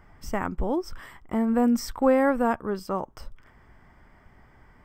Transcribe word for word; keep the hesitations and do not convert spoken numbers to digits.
samples and then square that result.